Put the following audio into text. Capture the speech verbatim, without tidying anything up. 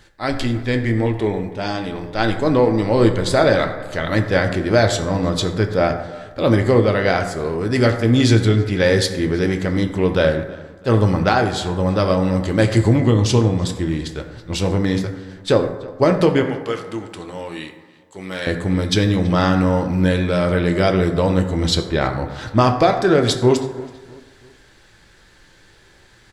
Anche in tempi molto lontani, lontani, quando il mio modo di pensare era chiaramente anche diverso, no? Una certa età, però mi ricordo da ragazzo, vedevi Artemisia Gentileschi, vedevi Camille Claudel, te lo domandavi, se lo domandava uno anche me, che comunque non sono un maschilista, non sono femminista, cioè, quanto abbiamo perduto noi come, come genio umano nel relegare le donne come sappiamo? Ma a parte la risposta